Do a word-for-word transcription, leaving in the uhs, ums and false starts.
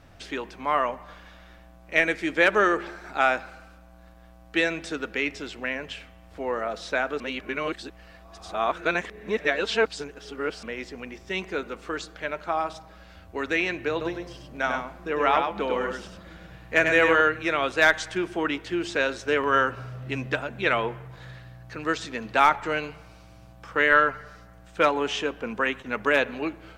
field tomorrow. And if you've ever uh, been to the Bates' ranch for uh, Sabbath, you know, it's, uh, it's amazing when you think of the first Pentecost. Were they in buildings? No, they were outdoors. And they were, you know, as Acts two forty-two says, they were, in, you know, conversing in doctrine, prayer, fellowship, and breaking of bread. And we're